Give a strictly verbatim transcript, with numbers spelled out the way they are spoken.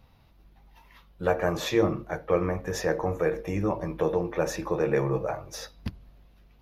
La canción actualmente se ha convertido en todo un clásico del eurodance.